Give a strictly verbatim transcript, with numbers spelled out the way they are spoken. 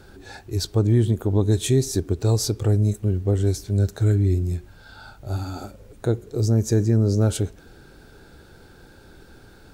Из подвижника благочестия пытался проникнуть в божественное откровение. Как, знаете, один из наших